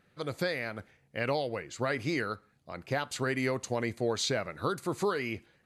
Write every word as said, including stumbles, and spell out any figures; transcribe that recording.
A fan, and always right here on Caps Radio twenty-four seven. Heard for free